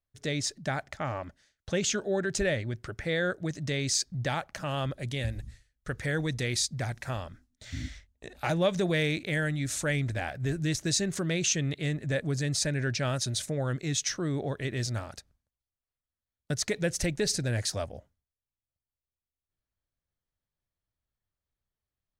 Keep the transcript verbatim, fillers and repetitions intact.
dace dot com. Place your order today with prepare with dace dot com. Again, prepare with dace dot com. I love the way, Aaron, you framed that. This this information in that was in Senator Johnson's forum is true or it is not. Let's get let's take this to the next level.